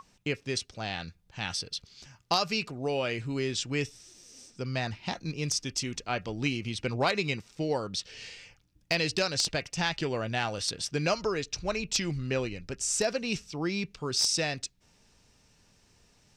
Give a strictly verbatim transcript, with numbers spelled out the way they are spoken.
if this plan passes. Avik Roy, who is with the Manhattan Institute, I believe, he's been writing in Forbes and has done a spectacular analysis. The number is twenty-two million, but seventy-three percent